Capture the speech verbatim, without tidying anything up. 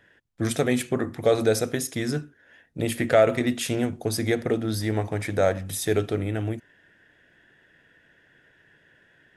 Justamente por, por causa dessa pesquisa, identificaram que ele tinha, conseguia produzir uma quantidade de serotonina muito